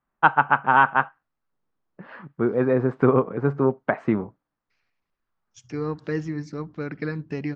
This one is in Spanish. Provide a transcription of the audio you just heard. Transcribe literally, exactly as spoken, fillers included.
Ese, ese estuvo, ese estuvo pésimo. Estuvo pésimo, estuvo peor que el anterior.